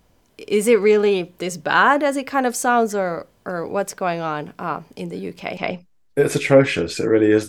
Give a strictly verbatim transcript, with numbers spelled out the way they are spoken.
is it really this bad as it kind of sounds, or or what's going on uh, in the U K? It's atrocious. It really is.